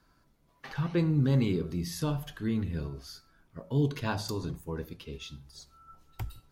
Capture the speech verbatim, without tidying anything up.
Topping many of these soft green hills are old castles and fortifications.